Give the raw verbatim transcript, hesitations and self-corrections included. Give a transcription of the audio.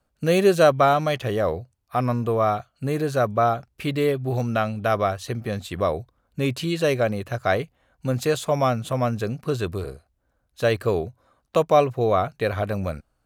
नै रोजा बा मायथाइयाव, आनन्दआ नै रोजा बा फिडे बुहुमनां दाबा चेम्पियनशिपआव नैथि जायगानि थाखाय मोनसे समान समानजों फोजोबो, जायखौ टपालभआ देरहादोंमोन।